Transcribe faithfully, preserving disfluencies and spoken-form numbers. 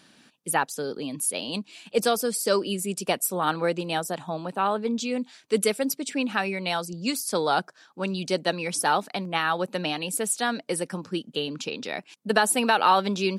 is absolutely insane. It's also so easy to get salon-worthy nails at home with Olive and June. The difference between how your nails used to look when you did them yourself and now with the Mani system is a complete game changer. The best thing about Olive and June